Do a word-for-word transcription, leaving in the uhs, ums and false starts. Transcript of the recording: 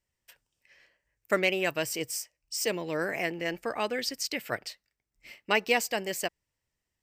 For many of us, it's similar, and then for others, it's different. My guest on this